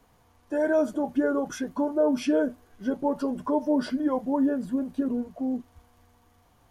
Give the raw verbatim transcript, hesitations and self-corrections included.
Teraz dopiero przekonał się, że początkowo szli oboje w złym kierunku.